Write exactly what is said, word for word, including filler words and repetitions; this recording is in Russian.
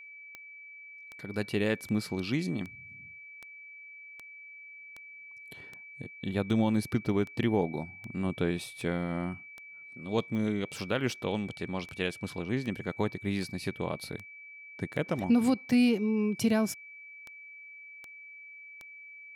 Когда теряет смысл жизни, я думаю, он испытывает тревогу. Ну, то есть, э, вот мы обсуждали, что он может потерять смысл жизни при какой-то кризисной ситуации. Ты к этому? Ну вот ты м, терял